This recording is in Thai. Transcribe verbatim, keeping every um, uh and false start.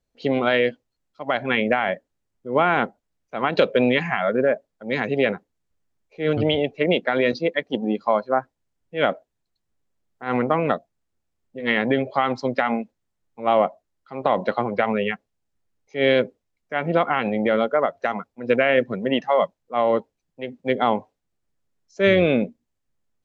พิมพ์อะไรเข้าไปข้างในได้หรือว่าสามารถจดเป็นเนื้อหาเราได้ด้วยแบบเนื้อหาที่เรียนอ่ะคือมันจะมีเทคนิคการเรียนชื่อ active recall ใช่ป่ะที่แบบอ่ามันต้องแบบยังไงอ่ะดึงความทรงจำของเราอ่ะคำตอบจากความทรงจำอะไรเงี้ยคือการที่เราอ่านอย่างเดียวแล้วก็แบบจำอ่ะมันจะได้ผลไม่ดีเท่าแบบเรานึกนึกเอาซึ่ง